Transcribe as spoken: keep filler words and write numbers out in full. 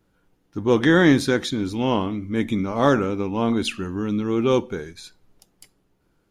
The Bulgarian section is long, making the Arda the longest river in the Rhodopes.